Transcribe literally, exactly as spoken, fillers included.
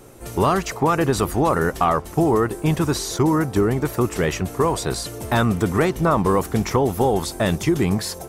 Large quantities of water are poured into the sewer during the filtration process, and the great number of control valves and tubings